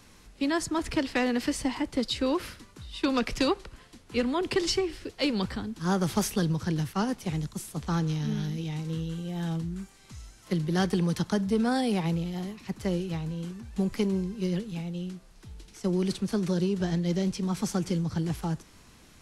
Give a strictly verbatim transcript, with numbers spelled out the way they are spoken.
في ناس ما تكلف على نفسها حتى تشوف شو مكتوب، يرمون كل شيء في أي مكان. هذا فصل المخلفات يعني قصة ثانية. مم. يعني في البلاد المتقدمة يعني حتى يعني ممكن يعني يسووا لك مثل ضريبة أن إذا أنت ما فصلتي المخلفات